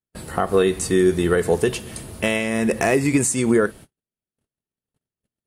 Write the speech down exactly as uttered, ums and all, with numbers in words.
properly to the right voltage. And as you can see, we are